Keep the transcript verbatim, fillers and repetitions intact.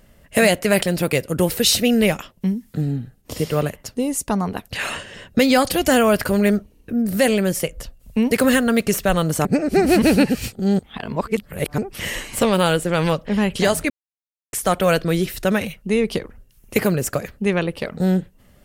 Jag vet, det är verkligen tråkigt. Och då försvinner jag. Mm. Mm, det är dåligt. Det är spännande. Men jag tror att det här året kommer bli väldigt mysigt. Mm. Det kommer hända mycket spännande saker. Mm. Som man har att se fram emot. Verkligen. Jag ska starta året med att gifta mig. Det är ju kul. Det kommer bli skoj. Det är väldigt kul. Mm.